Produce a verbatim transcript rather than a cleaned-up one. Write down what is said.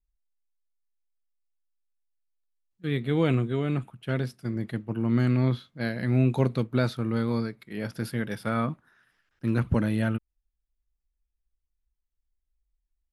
Oye, qué bueno, qué bueno escuchar este, de que por lo menos eh, en un corto plazo, luego de que ya estés egresado, tengas por ahí algo.